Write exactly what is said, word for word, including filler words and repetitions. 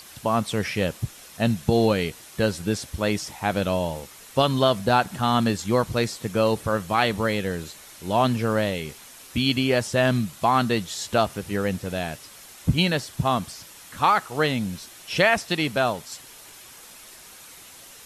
sponsorship, and boy, does this place have it all. Fun Love dot com is your place to go for vibrators, lingerie, B D S M bondage stuff if you're into that, penis pumps, cock rings, chastity belts,